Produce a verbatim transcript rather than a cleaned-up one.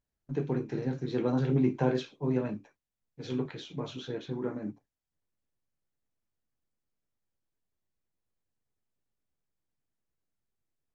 de por inteligencia artificial van a ser militares, obviamente. Eso es lo que va a suceder seguramente.